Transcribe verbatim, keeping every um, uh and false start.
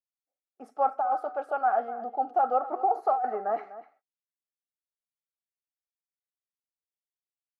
exportar o seu personagem do computador pro console, né?